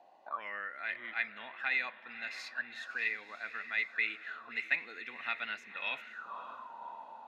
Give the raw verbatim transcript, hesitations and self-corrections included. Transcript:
or I, mm-hmm. I'm not high up in this industry or whatever it might be, and they think that they don't have anything to offer.